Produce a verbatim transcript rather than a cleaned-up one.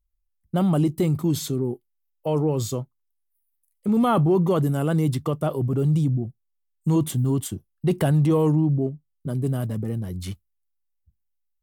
na mmalite nke usoro ọrụ ọzọ. Emume a bụ oge ọdịnala na-ejikọta obodo ndị Igbo n'otu n'otu dịka ndị ọrụ ugbo na ndị na-adabere na ji.